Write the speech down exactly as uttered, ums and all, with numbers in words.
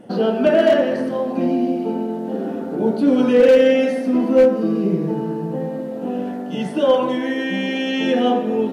Jamais sans rire pour tous les souvenirs qui s'ennuient à mourir.